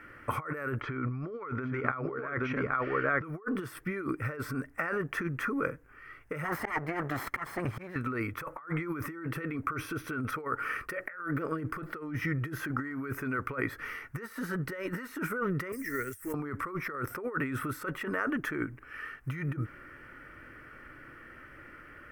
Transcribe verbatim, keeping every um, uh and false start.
heart attitude more than the outward action. The outward action. The word dispute has an attitude to it. It has the idea of discussing heatedly, to argue with irritating persistence, or to arrogantly put those you disagree with in their place. This is a da- This is really dangerous when we approach our authorities with such an attitude. Do you? De-